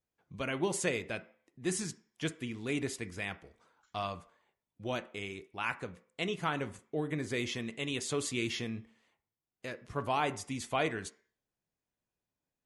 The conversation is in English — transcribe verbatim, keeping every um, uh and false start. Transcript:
But I will say that this is just the latest example of what a lack of any kind of organization, any association uh, provides these fighters.